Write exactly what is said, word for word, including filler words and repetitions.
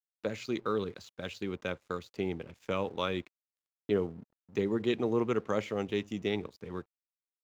especially early, especially with that first team. And I felt like, you know, they were getting a little bit of pressure on J T Daniels. They were